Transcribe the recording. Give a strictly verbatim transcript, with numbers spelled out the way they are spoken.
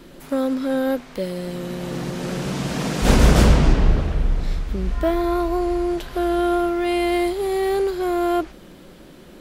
from her bed and bound her